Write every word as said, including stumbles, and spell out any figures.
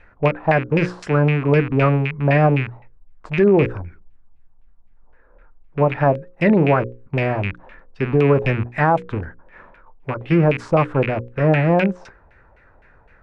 What had this slim, glib young man to do with him? What had any white man to do with him after what he had suffered at their hands?